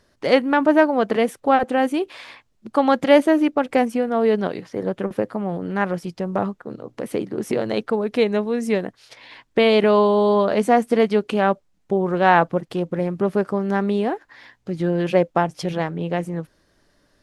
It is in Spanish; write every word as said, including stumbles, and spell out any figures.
Eh, me han pasado como tres, cuatro así, como tres así porque han sido novios, novios. El otro fue como un arrocito en bajo que uno pues se ilusiona y como que no funciona. Pero esas tres yo quedaba purgada porque, por ejemplo, fue con una amiga, pues yo reparche, re amiga, sino